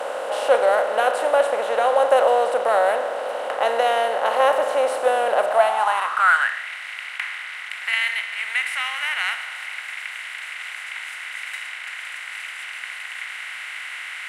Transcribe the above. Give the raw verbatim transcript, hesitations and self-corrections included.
sugar, not too much because you don't want that oil to burn, and then a half a teaspoon of granulated garlic. Then you mix all of that up.